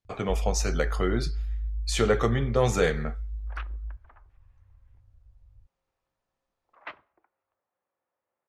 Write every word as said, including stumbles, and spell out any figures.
département français de la Creuse, sur la commune d'Anzem.